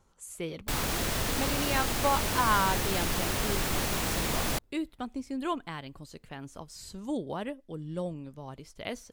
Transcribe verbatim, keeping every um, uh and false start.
säger det. Men Linnea, vad är egentligen utmattningssyndrom? Utmattningssyndrom är en konsekvens av svår och långvarig stress